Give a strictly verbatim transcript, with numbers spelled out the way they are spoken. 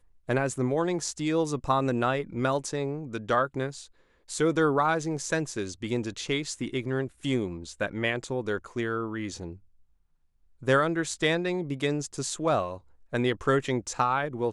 And as the morning steals upon the night, melting the darkness, so their rising senses begin to chase the ignorant fumes that mantle their clearer reason. Their understanding begins to swell, and the approaching tide will